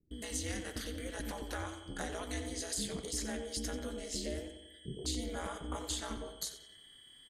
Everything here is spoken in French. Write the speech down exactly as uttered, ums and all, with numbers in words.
indonésienne attribue l'attentat à l'organisation islamiste indonésienne Jemaah Ansharut.